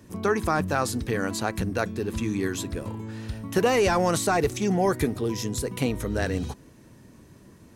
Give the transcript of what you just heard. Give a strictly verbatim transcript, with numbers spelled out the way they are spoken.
thirty-five thousand parents I conducted a few years ago. Today, I want to cite a few more conclusions that came from that inquiry.